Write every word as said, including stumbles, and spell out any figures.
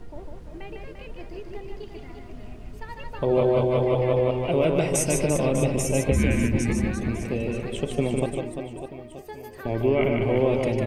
Medical kit वितरित करने की हिदायत दी है। أوقات بحسها كده أوقات بحسها كده. كنت شفت من فترة موضوع إن هو كان